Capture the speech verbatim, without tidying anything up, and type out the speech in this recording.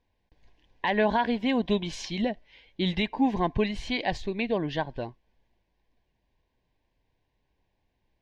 À leur arrivée au domicile, ils découvrent un policier assommé dans le jardin.